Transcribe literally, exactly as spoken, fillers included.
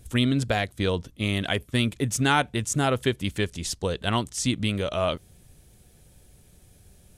Freeman's backfield, and I think it's not it's not a fifty-fifty split. I don't see it being a, a